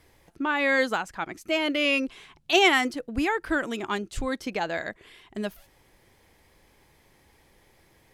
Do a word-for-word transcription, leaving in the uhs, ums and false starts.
Myers, Last Comic Standing, and we are currently on tour together. And the